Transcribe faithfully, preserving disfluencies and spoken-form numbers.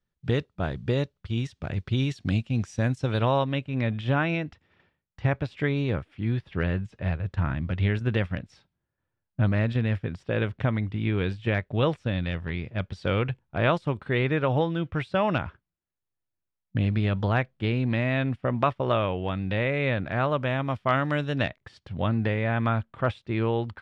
bit by bit, piece by piece, making sense of it all, making a giant tapestry, a few threads at a time. But here's the difference. Imagine if instead of coming to you as Jack Wilson every episode, I also created a whole new persona. Maybe a black gay man from Buffalo one day, an Alabama farmer the next. One day I'm a crusty old